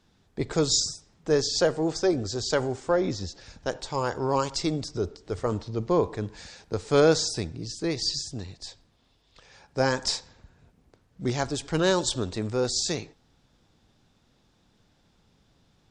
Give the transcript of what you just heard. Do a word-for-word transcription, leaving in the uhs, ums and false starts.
because there's several things, there's several phrases that tie it right into the, the front of the book. And the first thing is this, isn't it? That we have this pronouncement in verse six.